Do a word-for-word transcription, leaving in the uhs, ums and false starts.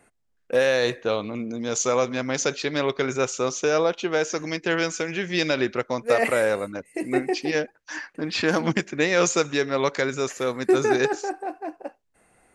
É, então, no- na minha sala, minha mãe só tinha minha localização se ela tivesse alguma intervenção divina ali para contar para É. ela, né? Não tinha, não tinha muito, nem eu sabia minha localização muitas vezes.